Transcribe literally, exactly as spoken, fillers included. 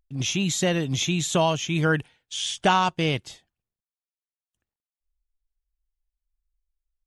and she said it and she saw, she heard. Stop it.